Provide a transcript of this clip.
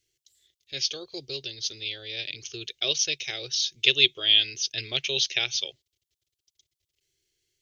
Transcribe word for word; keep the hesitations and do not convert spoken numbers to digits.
Historical buildings in the area include Elsick House, Gillybrands and Muchalls Castle.